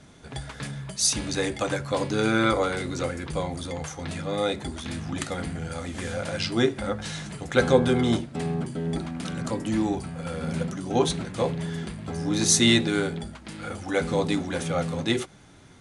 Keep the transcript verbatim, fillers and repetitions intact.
Si vous n'avez pas d'accordeur, euh, que vous n'arrivez pas à vous en fournir un et que vous voulez quand même arriver à, à jouer, hein. Donc la corde de mi, la corde du haut, euh, la plus grosse, d'accord. Donc vous essayez de euh, vous l'accorder ou vous la faire accorder.